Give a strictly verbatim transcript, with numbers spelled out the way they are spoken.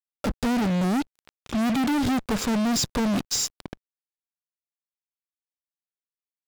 apparently, he didn't have performance permits.